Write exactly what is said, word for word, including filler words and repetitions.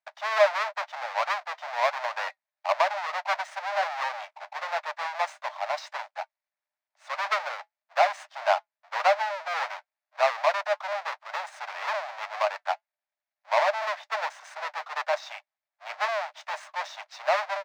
気は良い時も悪い時もあるので、あまり喜びすぎないように心がけていますと話していた。それでも、大好きなドラゴンボールが生まれた国でプレーする縁に恵まれた。周りの人も勧めてくれたし、日本に来て少し違う文